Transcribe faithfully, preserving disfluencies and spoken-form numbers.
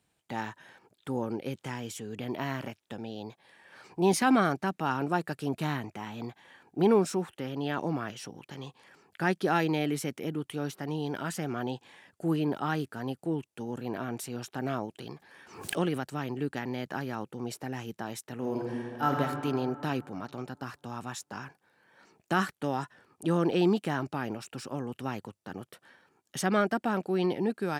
riittää tuon etäisyyden äärettömiin, niin samaan tapaan vaikkakin kääntäen minun suhteeni ja omaisuuteni, kaikki aineelliset edut, joista niin asemani kuin aikani kulttuurin ansiosta nautin, olivat vain lykänneet ajautumista lähitaisteluun Albertinin taipumatonta tahtoa vastaan. Tahtoa, johon ei mikään painostus ollut vaikuttanut, samaan tapaan kuin nykyajan